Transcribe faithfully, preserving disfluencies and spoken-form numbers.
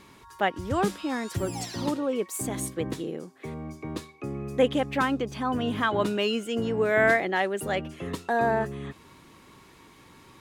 But your parents were totally obsessed with you. They kept trying to tell me how amazing you were, and I was like, uh...